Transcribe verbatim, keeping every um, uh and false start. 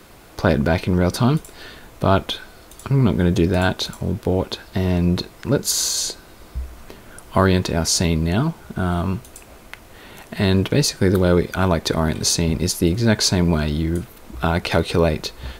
play it back in real time, but I'm not going to do that. I'll abort, and let's orient our scene now. Um, and basically the way we, I like to orient the scene is the exact same way you uh, calculate